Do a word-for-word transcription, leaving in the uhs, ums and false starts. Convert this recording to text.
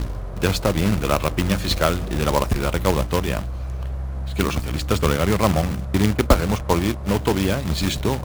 Ya está bien de la rapiña fiscal y de la voracidad recaudatoria. Es que los socialistas de Olegario Ramón quieren que paguemos por ir una autovía, insisto,